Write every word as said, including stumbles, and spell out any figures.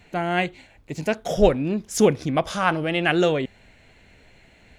ตายเดี๋ยวฉันจะขนส่วนหิมพานต์ไว้ในนั้นเลย